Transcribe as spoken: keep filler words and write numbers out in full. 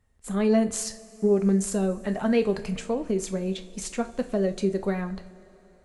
Silenced, roared Monceux, and unable to control his rage, he struck the fellow to the ground.